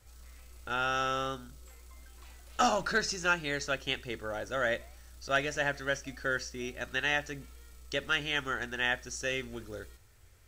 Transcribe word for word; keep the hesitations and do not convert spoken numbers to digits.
Um. Oh, Kirsty's not here, so I can't vaporize. Alright. So I guess I have to rescue Kirsty, and then I have to get my hammer, and then I have to save Wiggler.